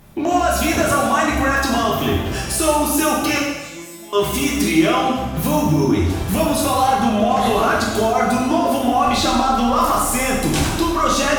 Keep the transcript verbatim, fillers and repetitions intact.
Boas-vindas ao Minecraft Monthly. Sou o seu que... anfitrião, Vulgui. Vamos falar do modo hardcore do novo mob chamado Lamacento, do projeto